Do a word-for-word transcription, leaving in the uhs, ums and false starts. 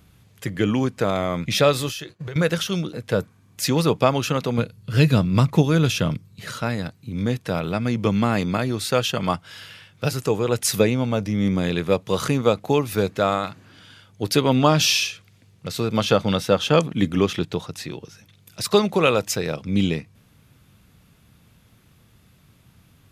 תגלו את האישה הזו, שבאמת, איך שומעים את הציור הזה, בפעם הראשונה אתה אומר, רגע, מה קורה לה שם? היא חיה, היא מתה, למה היא במים, מה היא עושה שם? ואז אתה עובר לצבעים המדהימים האלה, והפרחים והכל, ואתה רוצה ממש לעשות את מה שאנחנו נעשה עכשיו, לגלוש לתוך הציור הזה. אז קודם כל על הצייר, מילה.